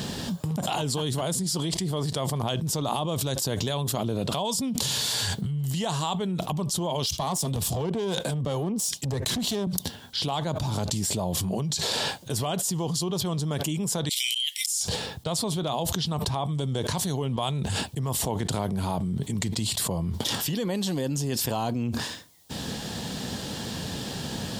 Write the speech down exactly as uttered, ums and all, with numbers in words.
Also ich weiß nicht so richtig, was ich davon halten soll, aber vielleicht zur Erklärung für alle da draußen. Wir haben ab und zu aus Spaß und der Freude äh, bei uns in der Küche Schlagerparadies laufen. Und es war jetzt die Woche so, dass wir uns immer gegenseitig das, was wir da aufgeschnappt haben, wenn wir Kaffee holen waren, immer vorgetragen haben in Gedichtform. Viele Menschen werden sich jetzt fragen,